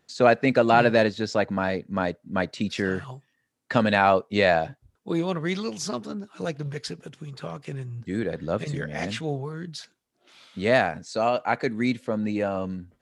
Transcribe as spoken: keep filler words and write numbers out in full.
So I think a lot of that is just like my my my teacher wow. coming out. Yeah. Well, you want to read a little something? I like to mix it between talking and dude, I'd love and to your man. actual words. Yeah. So I could read from the um